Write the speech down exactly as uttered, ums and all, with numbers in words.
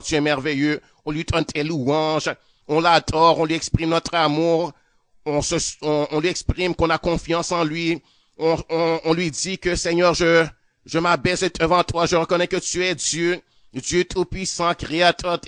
tu es merveilleux, on lui tente tes louanges, on l'adore, on lui exprime notre amour, on, se, on, on lui exprime qu'on a confiance en lui, on, on, on lui dit que Seigneur, je, je m'abaisse devant toi, je reconnais que tu es Dieu, Dieu tout-puissant, créateur